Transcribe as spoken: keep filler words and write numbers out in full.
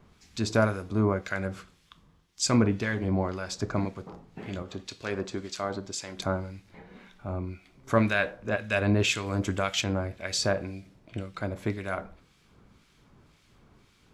just out of the blue, I kind of, somebody dared me more or less to come up with, you know, to, to play the two guitars at the same time. And um, from that, that, that initial introduction, I, I sat and, you know, kind of figured out